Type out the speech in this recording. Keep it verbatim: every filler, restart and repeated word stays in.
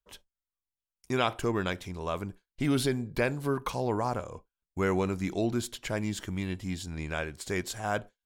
In October nineteen eleven, he was in Denver, Colorado, where one of the oldest Chinese communities in the United States had,